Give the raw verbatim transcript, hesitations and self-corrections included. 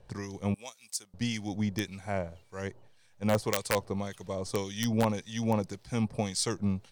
through and wanting to be what we didn't have, right? And that's what I talked to Mike about. So you wanted you wanted to pinpoint certain